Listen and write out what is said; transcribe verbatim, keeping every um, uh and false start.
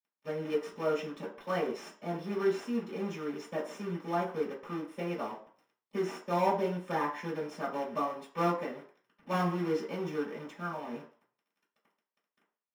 when the explosion took place, and he received injuries that seemed likely to prove fatal, his skull being fractured and several bones broken, while he was injured internally.